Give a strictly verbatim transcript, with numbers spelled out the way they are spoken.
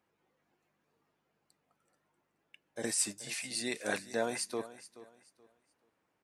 Elle s'est diffusée à d'Aristote.